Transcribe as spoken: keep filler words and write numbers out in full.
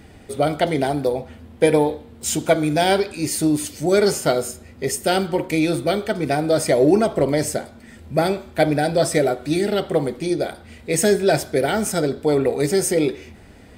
Van caminando, pero su caminar y sus fuerzas están porque ellos van caminando hacia una promesa, van caminando hacia la tierra prometida. Esa es la esperanza del pueblo, ese es el